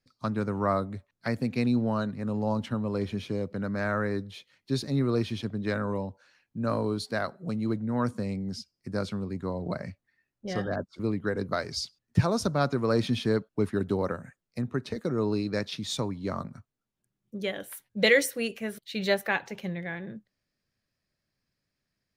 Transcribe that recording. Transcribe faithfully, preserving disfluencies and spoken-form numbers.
under the rug. I think anyone in a long-term relationship, in a marriage, just any relationship in general, knows that when you ignore things, it doesn't really go away. Yeah. So that's really great advice. Tell us about the relationship with your daughter, and particularly that she's so young. Yes. Bittersweet because she just got to kindergarten.